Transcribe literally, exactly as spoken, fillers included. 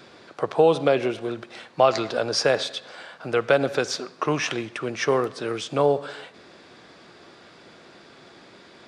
Proposed measures will be modelled and assessed, and their benefits crucially to ensure that there is no